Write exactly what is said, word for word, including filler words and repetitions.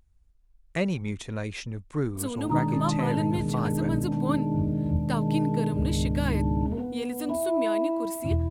Any mutilation of bruise or ragged tearing of fibre.